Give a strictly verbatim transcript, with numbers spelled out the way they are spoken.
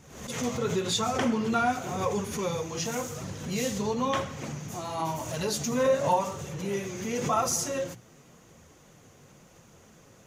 पुत्र दिलशाद मुन्ना उर्फ मुशर्रफ, ये दोनों अरेस्ट हुए और ये के पास से